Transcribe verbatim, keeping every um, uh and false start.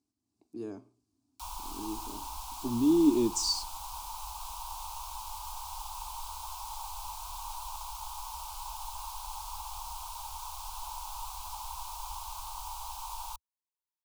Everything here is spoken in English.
Yeah. For me, it's